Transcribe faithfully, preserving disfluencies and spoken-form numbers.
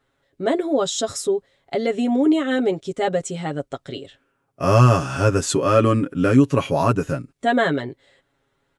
من هو الشخص الذي منع من كتابة هذا التقرير؟ آه، هذا سؤال لا يطرح عادة. تماماً.